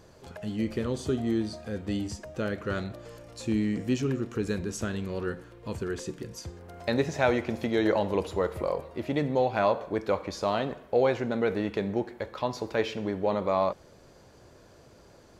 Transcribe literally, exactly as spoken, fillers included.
And you can also use uh, these diagrams to visually represent the signing order of the recipients. And this is how you configure your envelopes workflow. If you need more help with DocuSign, always remember that you can book a consultation with one of our